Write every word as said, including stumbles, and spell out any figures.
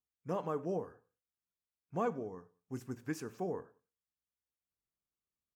Not my war. My war was with Visser four.